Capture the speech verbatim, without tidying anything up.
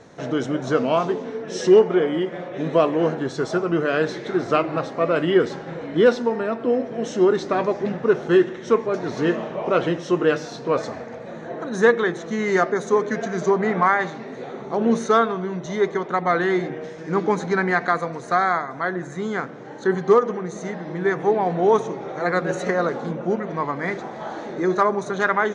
de dois mil e dezenove, sobre aí um valor de sessenta mil reais utilizado nas padarias. E nesse momento o senhor estava como prefeito. O que o senhor pode dizer para a gente sobre essa situação? Quero dizer, Cleiton, que a pessoa que utilizou a minha imagem, almoçando num dia que eu trabalhei e não consegui na minha casa almoçar, a Marlizinha, servidora do município, me levou um almoço, quero agradecer ela aqui em público novamente. Eu estava almoçando, já era mais